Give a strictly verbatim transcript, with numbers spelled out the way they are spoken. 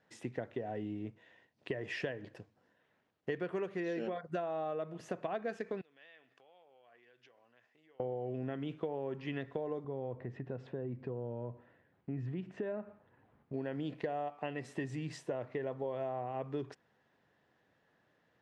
che hai, che hai scelto. E per quello che sì. riguarda la busta paga, secondo me un po' hai ragione. Io ho un amico ginecologo che si è trasferito in Svizzera, un'amica anestesista che lavora a Bruxelles.